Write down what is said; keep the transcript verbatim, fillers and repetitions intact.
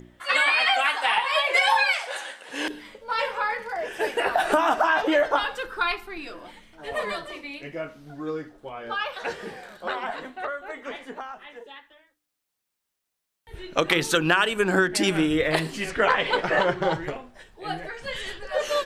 No, I thought that. I knew it! My heart hurts right now. You're about to cry for you. Is it real T V? It got really quiet. My perfectly dropped it. Okay, so not even her T V, and she's crying. Well, at first I did that.